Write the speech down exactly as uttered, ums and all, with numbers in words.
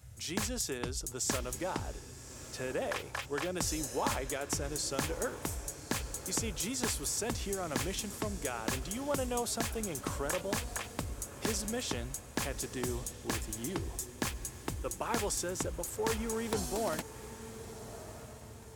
Jesus is the Son of God. Today, we're going to see why God sent His Son to earth. You see, Jesus was sent here on a mission from God, and do you want to know something incredible? His mission had to do with you. The Bible says that before you were even born,